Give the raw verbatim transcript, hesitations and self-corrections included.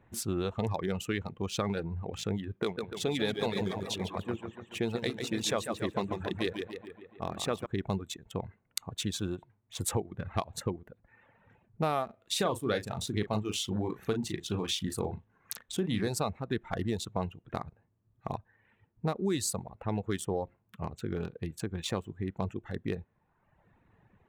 是很好用，所以很多商人或生意的动生意人的动力好情况，就是宣称哎，其实酵素可以帮助改变啊，酵素可以帮助减重，好，其实是错误的，好，错误的。那酵素来讲是可以帮助食物分解之后吸收，所以理论上它对排便是帮助不大的。好，那为什么他们会说啊，这个哎，这个酵素可以帮助排便？